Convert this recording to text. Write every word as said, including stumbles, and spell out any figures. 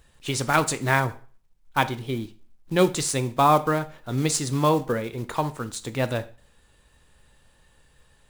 "She's about it now," added he, noticing Barbara and Missus Mowbray in conference together.